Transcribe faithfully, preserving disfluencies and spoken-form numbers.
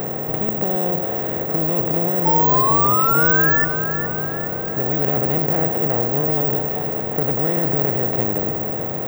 people who look more and more like you each day, that we would have an impact in our world for the greater good of your kingdom.